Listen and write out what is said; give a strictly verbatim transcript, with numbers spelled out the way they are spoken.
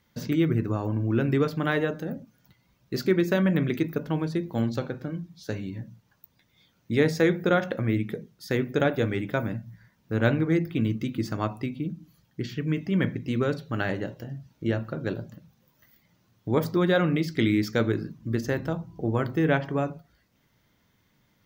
इसलिए भेदभाव उन्मूलन दिवस मनाया जाता है। इसके विषय में निम्नलिखित कथनों में से कौन सा कथन सही है? यह संयुक्त राष्ट्र अमेरिका संयुक्त राज्य अमेरिका में रंग भेद की नीति की समाप्ति की स्मृति में प्रतिवर्ष मनाया जाता है। ये आपका गलत है। वर्ष दो हज़ार उन्नीस के लिए इसका विषय था उभरते राष्ट्रवाद